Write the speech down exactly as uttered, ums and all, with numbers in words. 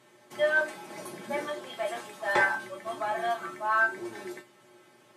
Saya masih banyak bisa foto bareng apa